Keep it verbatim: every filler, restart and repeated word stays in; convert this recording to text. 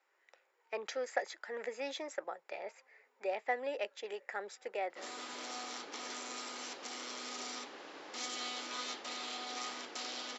And through such conversations about death, their family actually comes together.